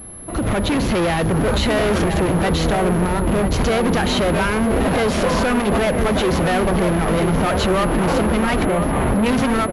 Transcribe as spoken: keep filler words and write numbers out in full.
The produce here, the butchers, the fruit and veg stall and the market. David at Cheban, there's so many great produce available here in Otley, and I thought to open something like this, using